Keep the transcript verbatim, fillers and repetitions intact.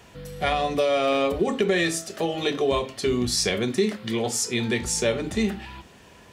And uh, water-based only go up to seventy, gloss index seventy.